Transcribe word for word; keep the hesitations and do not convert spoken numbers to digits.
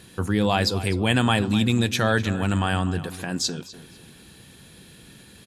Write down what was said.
realize, okay, when am I leading the charge and when am I on the defensive?